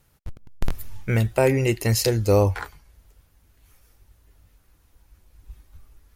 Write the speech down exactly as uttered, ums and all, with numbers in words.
Mais pas une étincelle d'or.